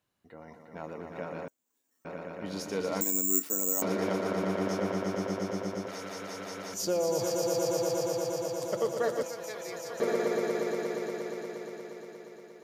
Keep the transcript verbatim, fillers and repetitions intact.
going now that we've got it. You just did it. I'm in the mood for another Oscar. So, so